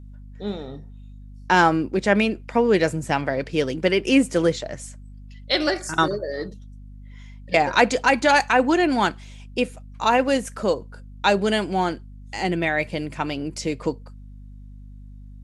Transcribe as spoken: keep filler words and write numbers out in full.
Mm. Um, which, I mean, probably doesn't sound very appealing, but it is delicious. It looks um, good. Yeah, I, do, I, do, I wouldn't want, if I was cook, I wouldn't want an American coming to cook